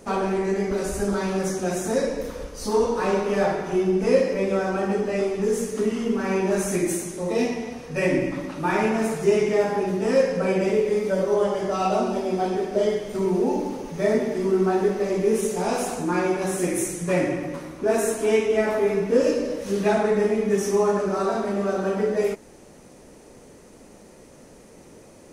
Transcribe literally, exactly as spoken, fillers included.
Getting plus and minus plus. So I cap into when you are multiplying this three minus six. Okay. Then minus j cap into by deleting the row and the column. When you multiply two, then you will multiply this as minus six. Then plus k cap into you have to delete this row and the column when you are multiplying.